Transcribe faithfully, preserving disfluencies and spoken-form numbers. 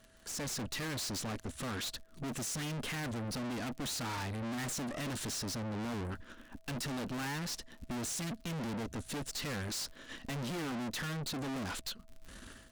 successive terraces like the first, with the same caverns on the upper side and massive edifices on the lower, until at last the ascent ended at the fifth terrace, and here we turned to the left.